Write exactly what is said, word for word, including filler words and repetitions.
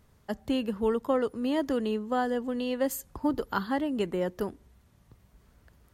އައްތީގެ ހުޅުކޮޅު މިއަދު ނިއްވާލެވުނީވެސް ހުދު އަހަރެންގެ ދެއަތުން